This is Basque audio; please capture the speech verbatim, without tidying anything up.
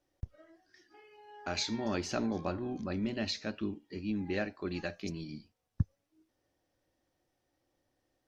Asmoa izango balu baimena eskatu egin beharko lidake niri.